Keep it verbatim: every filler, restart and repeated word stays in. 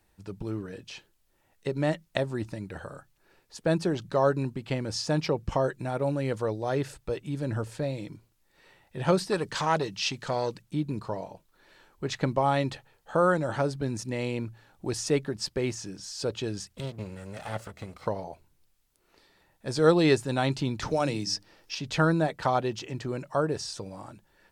of the Blue Ridge. It meant everything to her. Spencer's garden became a central part not only of her life, but even her fame. It hosted a cottage she called Edencrawl, which combined her and her husband's name with sacred spaces such as Eden in the African crawl. As early as the nineteen twenties, she turned that cottage into an artist's salon,